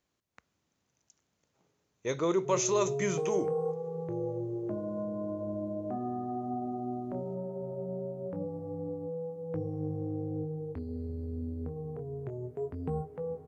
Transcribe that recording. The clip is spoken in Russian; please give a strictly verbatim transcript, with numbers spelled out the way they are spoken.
Я говорю, пошла в пизду.